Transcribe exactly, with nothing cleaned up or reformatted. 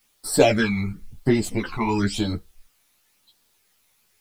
seven Facebook coalition